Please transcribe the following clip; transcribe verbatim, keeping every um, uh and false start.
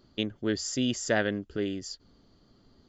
with c seven, please.